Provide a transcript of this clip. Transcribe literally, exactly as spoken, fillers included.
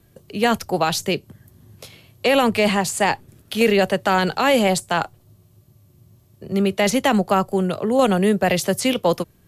jatkuvasti. Elonkehässä kirjoitetaan aiheesta, nimittäin sitä mukaan, kun luonnonympäristöt silpoutuvat